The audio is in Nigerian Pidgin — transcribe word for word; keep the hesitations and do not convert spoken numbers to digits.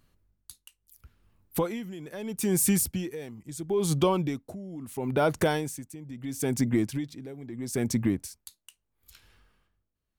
For evening, anything six p.m, e suppose don dey cool from that kind sixteen degrees centigrade reach eleven degrees centigrade.